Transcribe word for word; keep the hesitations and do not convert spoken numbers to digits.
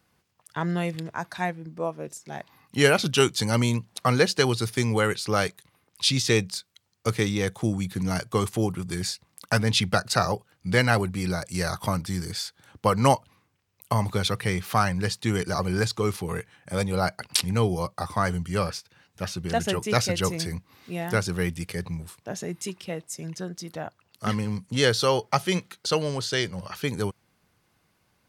I'm not even, I can't even bother. It's like... Yeah, that's a joke thing. I mean, unless there was a thing where it's like, she said, okay, yeah, cool, we can like go forward with this. And then she backed out. Then I would be like, yeah, I can't do this. But not, oh my gosh, okay, fine, let's do it. Like, I mean, let's go for it. And then you're like, you know what? I can't even be asked. That's a bit That's of a joke. A That's a joke thing. thing. Yeah. That's a very dickhead move. That's a dickhead thing. Don't do that. I mean, yeah, so I think someone was saying, or I think there was,